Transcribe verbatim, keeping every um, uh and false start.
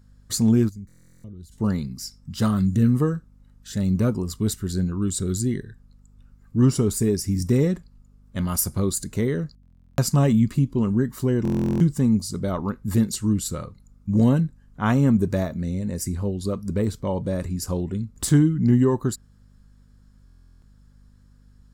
person lives in Colorado Springs. John Denver, Shane Douglas whispers into Russo's ear. Russo says he's dead. Am I supposed to care? Last night, you people and Ric Flair learned two things about Vince Russo. One, I am the Batman, as he holds up the baseball bat he's holding. Two, New Yorkers